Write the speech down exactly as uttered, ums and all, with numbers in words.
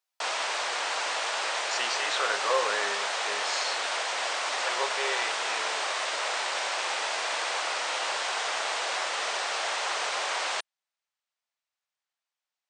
Sí, sí, sobre todo eh, es, es algo que, que